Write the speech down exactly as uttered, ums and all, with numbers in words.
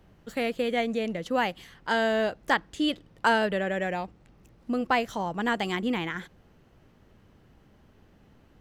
โอเคโอเคใจเย็นเดี๋ยวช่วยเอ่อจัดที่เอ่อเดี๋ยวเดี๋ยวเดี๋ยวมึงไปขอมะนาวแต่งงานที่ไหนนะ